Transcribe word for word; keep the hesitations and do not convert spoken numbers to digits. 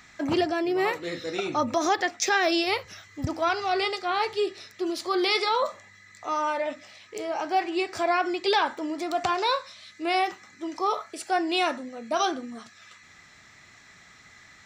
घी लगाने में, और बहुत अच्छा है ये। दुकान वाले ने कहा कि तुम इसको ले जाओ और अगर ये ख़राब निकला तो मुझे बताना, मैं तुमको इसका नया दूंगा, डबल दूंगा।